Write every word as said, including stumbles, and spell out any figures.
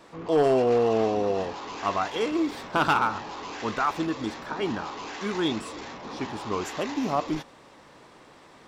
Oh, aber ich? Haha. Und da findet mich keiner. Übrigens, schickes neues Handy hab ich.